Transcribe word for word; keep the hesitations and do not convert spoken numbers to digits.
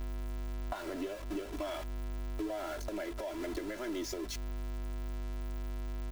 ต่างกันเยอะเยอะมากเพราะว่าสมัยก่อนมันจะไม่ค่อยมีโซเชียล